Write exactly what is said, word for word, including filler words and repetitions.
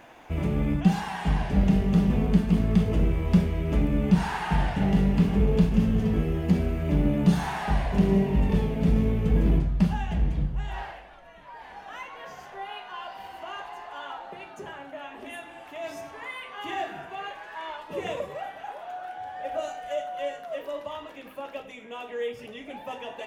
You can fuck up the inauguration, you can fuck up the